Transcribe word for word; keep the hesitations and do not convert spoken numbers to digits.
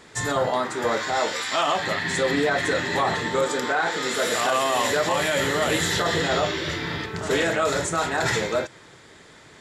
snow onto our tower. Oh, okay. So we have to watch. He goes in back and he's like a oh, devil. Oh, yeah, you're right. He's chucking that up. So yeah, no, that's not natural. That's